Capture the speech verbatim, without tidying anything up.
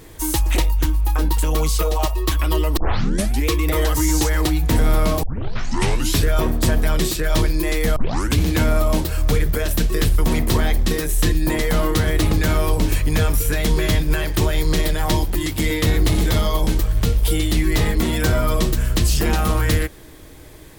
Hey, until we show up, and all around, dating everywhere we go. On the show, shut down the show, and they already know. We're the best at this, but we practice, and they already know. You know what I'm saying, man? I ain't playing, man. I hope you can hear me though. Can you hear me though? Show it.